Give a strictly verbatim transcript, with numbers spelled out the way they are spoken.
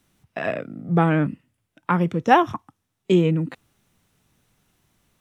euh, ben, Harry Potter. Et donc,